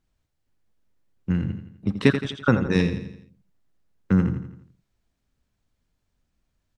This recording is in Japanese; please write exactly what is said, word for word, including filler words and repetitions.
うん。一定の時間で、うん。